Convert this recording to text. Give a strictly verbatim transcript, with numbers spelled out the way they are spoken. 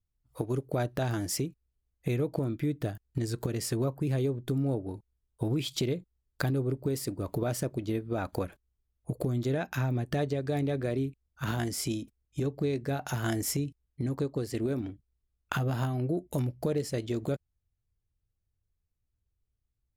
oburikwata ahansi. Rero computer nizikoresibwa kwihayo obutumwa obwo obuhikire kandi oburikwesigwa kubaasa kugira ebi bakora. Okwongyera aha mataagi agandi agari ahansi y'okwega ahansi n'okwekozirwemu, abahangu omu kukoresa geography